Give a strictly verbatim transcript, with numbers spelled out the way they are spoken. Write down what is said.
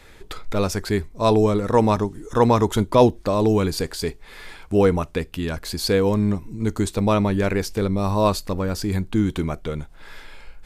tällaiseksi alueelle, romahdu, romahduksen kautta alueelliseksi voimatekijäksi. Se on nykyistä maailmanjärjestelmää haastava ja siihen tyytymätön.